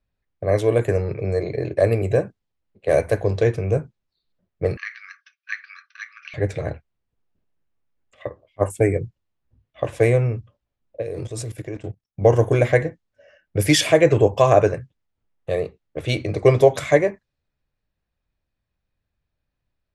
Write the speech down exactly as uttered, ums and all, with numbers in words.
انا عايز اقول لك ان ان ال- الانمي ده كاتاك اون تايتن ده من حاجات العالم. ح- حرفيا حرفيا. آه، المسلسل فكرته بره كل حاجه. مفيش حاجه انت تتوقعها ابدا. يعني في انت كل ما تتوقع حاجه.